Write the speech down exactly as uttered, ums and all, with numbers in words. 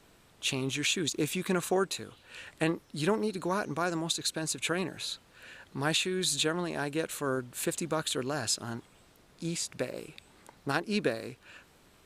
change your shoes if you can afford to. And you don't need to go out and buy the most expensive trainers. My shoes generally I get for fifty bucks or less on East Bay. Not eBay,